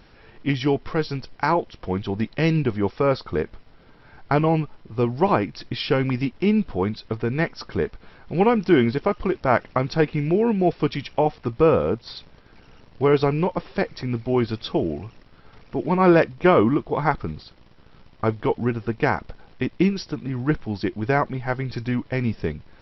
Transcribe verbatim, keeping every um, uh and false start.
is your present out point, or the end of your first clip, and on the right is showing me the in point of the next clip. And what I'm doing is, if I pull it back, I'm taking more and more footage off the birds, whereas I'm not affecting the boys at all. But when I let go, look what happens. I've got rid of the gap. It instantly ripples it without me having to do anything.